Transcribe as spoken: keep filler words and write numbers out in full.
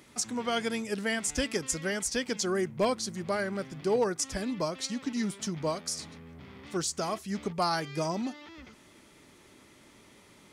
Ask them about getting advanced tickets. Advanced tickets are eight bucks. If you buy them at the door, it's ten bucks. You could use two bucks for stuff. You could buy gum.